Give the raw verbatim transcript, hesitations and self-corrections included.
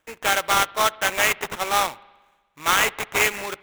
करबा क टंगैत छलहुँ माटि के मूर्ति